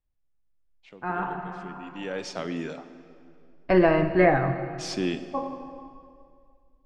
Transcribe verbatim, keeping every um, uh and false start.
Yo creo que preferiría esa vida. El de empleado. Sí,